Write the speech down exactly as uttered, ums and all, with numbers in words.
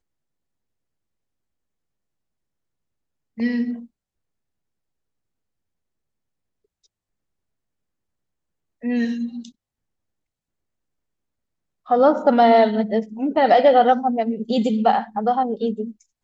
امم. امم. خلاص، طب ما ما- ممكن ابقى اجي اجربها من ايدك بقى، ادوها من ايدك.